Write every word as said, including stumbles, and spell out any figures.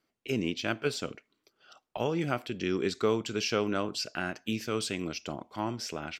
in each episode. All you have to do is go to the show notes at ethosenglish dot com slash